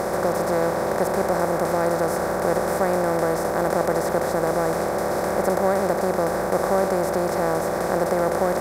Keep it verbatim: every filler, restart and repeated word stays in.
go to do because people haven't provided us with frame numbers and a proper description of their bike. It's important that people record these details and that they report